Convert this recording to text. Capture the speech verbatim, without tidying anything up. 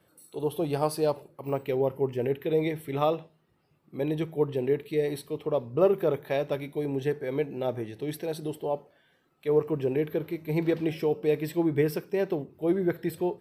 तो दोस्तों यहाँ से आप अपना क्यू आर कोड जनरेट करेंगे। फ़िलहाल मैंने जो कोड जनरेट किया है इसको थोड़ा ब्लर कर रखा है ताकि कोई मुझे पेमेंट ना भेजे। तो इस तरह से दोस्तों आप क्यू आर कोड जनरेट करके कहीं भी अपनी शॉप पे या किसी को भी भेज सकते हैं, तो कोई भी व्यक्ति इसको